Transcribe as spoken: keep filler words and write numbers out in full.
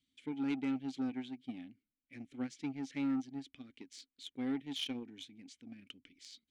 Oxford laid down his letters again, and thrusting his hands in his pockets, squared his shoulders against the mantelpiece.